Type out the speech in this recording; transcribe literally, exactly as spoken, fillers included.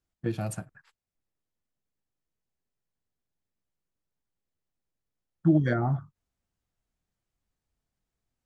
非常惨。对啊，